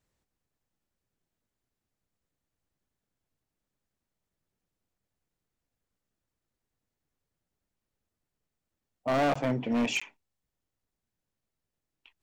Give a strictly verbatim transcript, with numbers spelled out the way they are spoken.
اه فهمت ماشي.